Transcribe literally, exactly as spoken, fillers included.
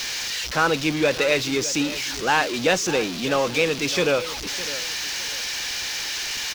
kind of give you at the edge of your seat. La- yesterday, you know, a game that they should have